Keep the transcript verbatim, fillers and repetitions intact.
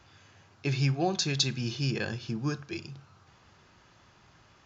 If he wanted to be here, he would be.